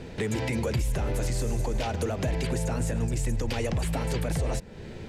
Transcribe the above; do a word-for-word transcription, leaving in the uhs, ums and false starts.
Mi tengo a distanza, sì sono un codardo, l'avverti quest'ansia, non mi sento mai abbastanza, ho perso la